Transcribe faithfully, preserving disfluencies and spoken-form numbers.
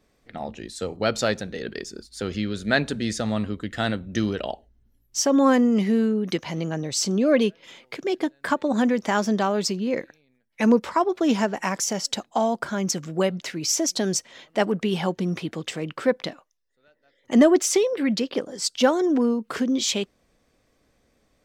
technology, so websites and databases. So he was meant to be someone who could kind of do it all. Someone who, depending on their seniority, could make a couple hundred thousand dollars a year and would probably have access to all kinds of Web three systems that would be helping people trade crypto. And though it seemed ridiculous, John Wu couldn't shake